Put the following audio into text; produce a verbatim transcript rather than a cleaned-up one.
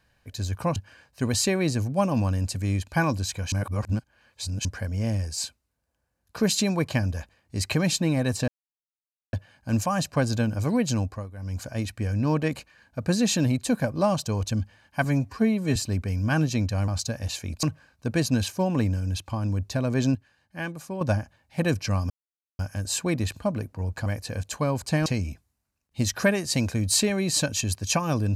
across through a series of one-on-one interviews, panel discussions, and premieres. Christian Wikander is commissioning editor and vice president of original programming for H B O Nordic, a position he took up last autumn, having previously been managing director S V T, the business formerly known as Pinewood Television, and before that, head of drama at Swedish Public Broadcasting, director of twelve T. His credits include series such as The Child in